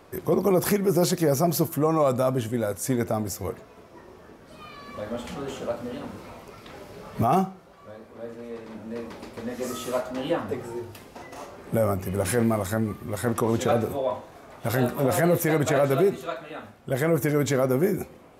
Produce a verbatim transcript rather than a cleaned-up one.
קודם כל נתחיל בזה שקריאת ים סוף לא נועדה בשביל להציל את עם ישראל. אולי משהו זה שירת מרים. מה? אולי זה כנגד שירת מרים. לא הבנתי, ולכן מה, לכן קוראים את שירת דוד? לכן לא תראי את שירת דוד? לכן לא תראי את שירת דוד?